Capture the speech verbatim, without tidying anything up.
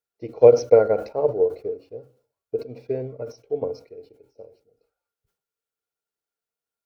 Die Kreuzberger Taborkirche wird im Film als Thomaskirche bezeichnet.